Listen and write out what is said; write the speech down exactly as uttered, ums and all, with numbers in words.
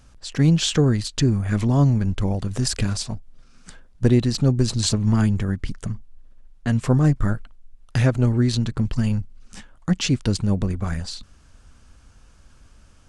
Strange stories, too, have long been told of this castle, but it is no business of mine to repeat them, and for my part, I have no reason to complain. Our chief does nobly by us.